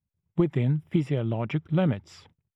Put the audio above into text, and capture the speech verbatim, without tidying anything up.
within physiologic limits.